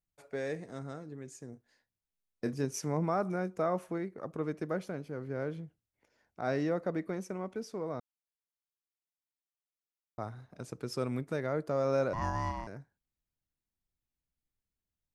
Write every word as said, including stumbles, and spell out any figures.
F P R, aham, de medicina. Ele tinha se formado, né, e tal, fui, aproveitei bastante a viagem. Aí eu acabei conhecendo uma pessoa lá. Ah, essa pessoa era muito legal e tal, ela era...